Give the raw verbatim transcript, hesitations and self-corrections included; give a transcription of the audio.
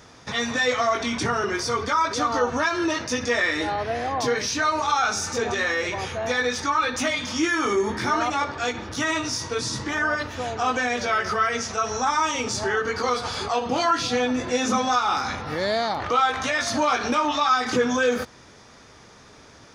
And they are determined. So God took a remnant today to show us today that it's going to take you coming up against the spirit of Antichrist, the lying spirit, because abortion is a lie. Yeah. But guess what? No lie can live